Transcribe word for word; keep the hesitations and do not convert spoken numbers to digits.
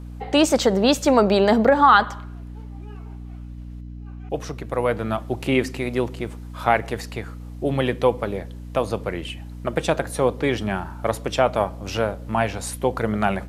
тисяча двісті мобільних бригад. Обшуки проведено у київських ділків, харківських, у Мелітополі та в Запоріжжі. На початок цього тижня розпочато вже майже сто кримінальних